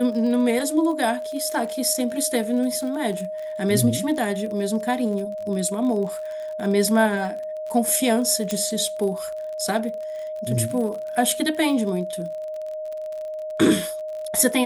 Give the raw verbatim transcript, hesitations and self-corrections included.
no mesmo lugar que está, que sempre esteve no ensino médio. A mesma uhum. intimidade, o mesmo carinho, o mesmo amor, a mesma confiança de se expor, sabe? Então, uhum. tipo, acho que depende muito. Você tem